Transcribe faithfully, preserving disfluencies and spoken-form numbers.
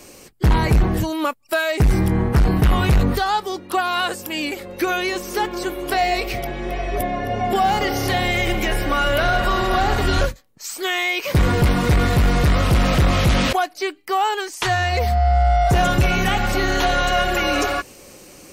Lie to my face. Oh, you double-crossed me. Girl, you're such a fake. What a shame. Guess my lover was a snake. What you gonna say? Tell me that you love me.